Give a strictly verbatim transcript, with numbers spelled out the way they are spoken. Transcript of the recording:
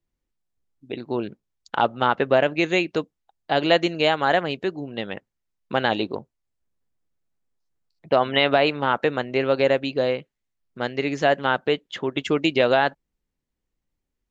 बिल्कुल। अब वहां पे बर्फ गिर रही तो अगला दिन गया हमारा वहीं पे घूमने में, मनाली को। तो हमने भाई वहां पे मंदिर वगैरह भी गए। मंदिर के साथ वहां पे छोटी छोटी जगह